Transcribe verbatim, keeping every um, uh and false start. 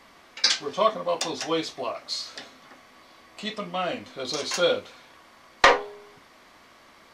we're talking about those waste blocks. Keep in mind, as I said,